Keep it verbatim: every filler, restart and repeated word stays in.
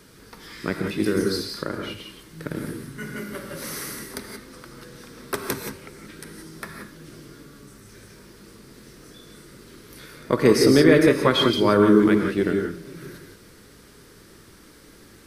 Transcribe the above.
My computer has crashed, kind of. Okay, so maybe I take questions while I reboot my computer.